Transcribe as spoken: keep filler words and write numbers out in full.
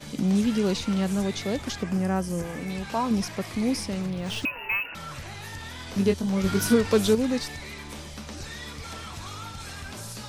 Не видела еще ни одного человека, чтобы ни разу не упал, не споткнулся, не ошибся. Где-то, может быть, свой поджелудочный.